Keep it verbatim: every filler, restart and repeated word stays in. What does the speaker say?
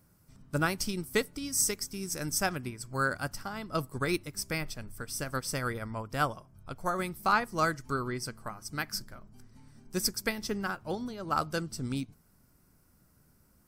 The nineteen fifties, sixties, and seventies were a time of great expansion for Cerveceria Modelo, acquiring five large breweries across Mexico. This expansion not only allowed them to meet